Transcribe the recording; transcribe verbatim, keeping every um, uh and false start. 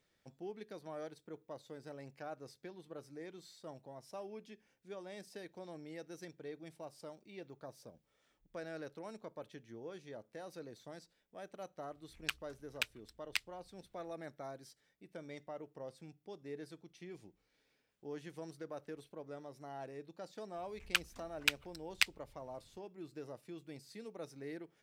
pública, as maiores preocupações elencadas pelos brasileiros são com a saúde, violência, economia, desemprego, inflação e educação. O painel eletrônico, a partir de hoje e até as eleições, vai tratar dos principais desafios para os próximos parlamentares e também para o próximo Poder Executivo. Hoje vamos debater os problemas na área educacional e quem está na linha conosco para falar sobre os desafios do ensino brasileiro